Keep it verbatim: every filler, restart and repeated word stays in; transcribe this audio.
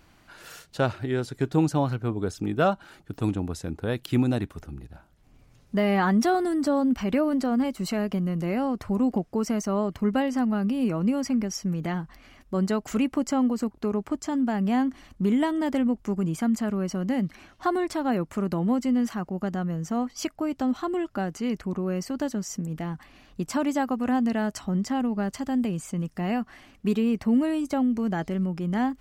자, 이어서 교통 상황 살펴보겠습니다. 교통정보센터의 김은아 리포터입니다. 네, 안전운전, 배려운전 해주셔야겠는데요. 도로 곳곳에서 돌발 상황이 연이어 생겼습니다. 먼저 구리포천고속도로 포천 방향 밀락나들목 부근 이, 삼 차로에서는 화물차가 옆으로 넘어지는 사고가 나면서 싣고 있던 화물까지 도로에 쏟아졌습니다. 이 처리 작업을 하느라 전 차로가 차단돼 있으니까요. 미리 동의정부 나들목이나